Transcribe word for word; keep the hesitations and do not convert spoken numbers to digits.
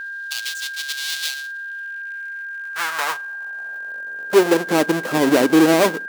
อ่านหนังสือพิมพ์วันนี้ยังเรื่องนั้นกลายเป็นข่าวใหญ่ไปแล้ว